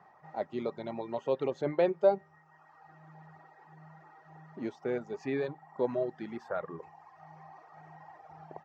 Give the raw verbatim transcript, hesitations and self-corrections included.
Aquí lo tenemos nosotros en venta y ustedes deciden cómo utilizarlo.